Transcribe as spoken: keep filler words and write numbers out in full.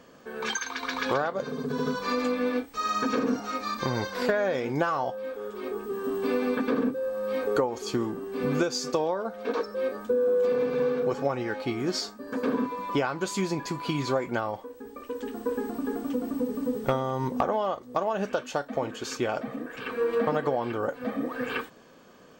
Rabbit. Okay, now go through this door with one of your keys. Yeah, I'm just using two keys right now. Um, I don't want I don't want to hit that checkpoint just yet. I'm gonna go under it.